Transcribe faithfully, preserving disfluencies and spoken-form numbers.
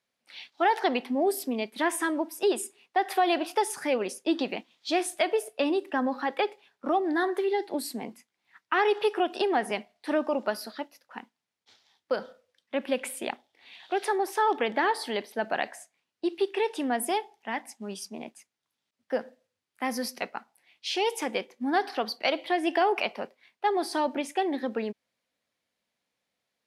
ყურადღებით მოусმინეთ, რას ამბობს ის და თვალებით და სხეულის, იგივე ჟესტების ენით გამოხატეთ, რომ ნამდვილად უსმენთ. არ იფიქროთ იმაზე, თუ როგორ უპასუხებთ თქვენ. ბ. რეფლექსია. როცა მოსაუბრე დაასრულებს ლაპარაკს, იფიქრეთ იმაზე, რაც მოისმინეთ. გ. დაზუსტება. შეეცადეთ მონათხრობს პერიფრაზი გაუკეთოთ და მოსაუბრისგან მიღებული